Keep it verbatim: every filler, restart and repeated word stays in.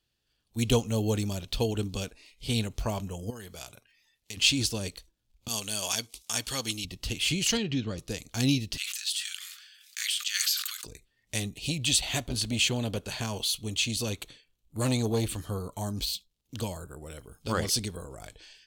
We don't know what he might have told him, but he ain't a problem. Don't worry about it. And she's like, oh no, I I probably need to take, she's trying to do the right thing. I need to take this to Action Jackson quickly. And he just happens to be showing up at the house when she's like running away from her arms guard or whatever that right. wants to give her a ride.